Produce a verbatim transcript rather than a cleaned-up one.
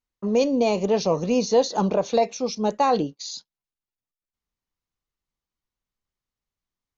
Generalment negres o grises amb reflexos metàl·lics.